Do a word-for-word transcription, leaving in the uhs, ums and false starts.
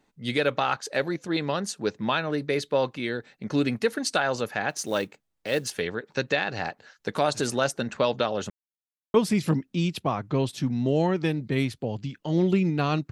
You get a box every three months with minor league baseball gear, including different styles of hats like Ed's favorite, the dad hat. The cost is less than twelve dollars. Proceeds from each box goes to More Than Baseball, the only non